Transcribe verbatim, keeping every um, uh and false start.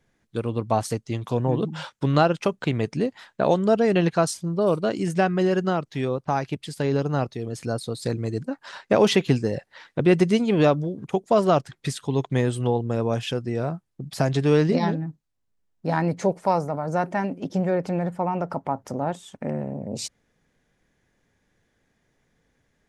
olur, bahsettiğin konu Hı olur. hı. Bunlar çok kıymetli ve onlara yönelik aslında orada izlenmelerin artıyor, takipçi sayıların artıyor mesela sosyal medyada. Ya o şekilde. Ya bir de dediğin gibi ya bu çok fazla artık psikolog mezunu olmaya başladı ya. Sence de öyle değil mi? Yani yani çok fazla var. Zaten ikinci öğretimleri falan da kapattılar. Ee,